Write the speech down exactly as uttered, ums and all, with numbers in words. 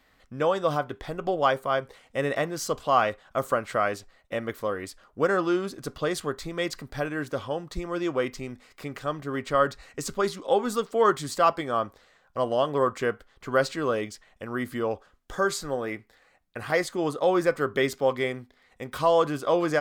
knowing they'll have dependable Wi-Fi and an endless supply of French fries and McFlurries. Win or lose, it's a place where teammates, competitors, the home team, or the away team can come to recharge. It's a place you always look forward to stopping on on a long road trip to rest your legs and refuel. Personally, and high school was always after a baseball game, and college is always